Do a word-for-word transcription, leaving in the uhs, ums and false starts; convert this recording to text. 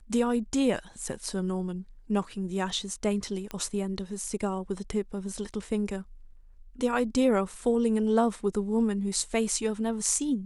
"The idea," said Sir Norman, knocking the ashes daintily off the end of his cigar with the tip of his little finger. "The idea of falling in love with a woman whose face you have never seen,